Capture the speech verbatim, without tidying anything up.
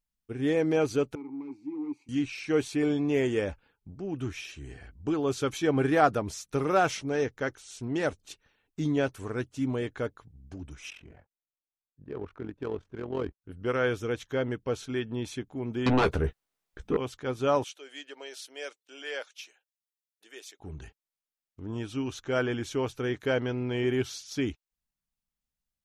Время затормозилось еще сильнее. Будущее было совсем рядом, страшное, как смерть, и неотвратимое, как будущее. Девушка летела стрелой, вбирая зрачками последние секунды и метры. Кто сказал, что видимая смерть легче? Две секунды. Внизу скалились острые каменные резцы.